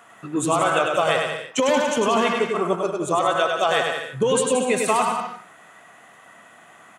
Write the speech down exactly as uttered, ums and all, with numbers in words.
गुजारा जाता है, चौक चौराहे के ऊपर वक्त गुजारा जाता है, दोस्तों के साथ